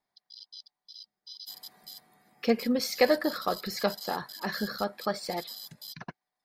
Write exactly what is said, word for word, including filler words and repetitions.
Ceir cymysgedd o gychod pysgota a chychod pleser.